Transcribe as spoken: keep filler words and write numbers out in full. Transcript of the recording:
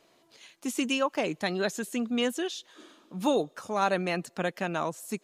Decidi, ok, tenho essas cinco mesas, vou claramente para canal